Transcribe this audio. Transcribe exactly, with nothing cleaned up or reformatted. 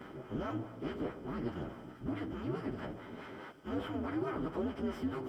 Нам это выгодно. Может быть, не выгодно. Но в общем, Боливар дополнительный съедок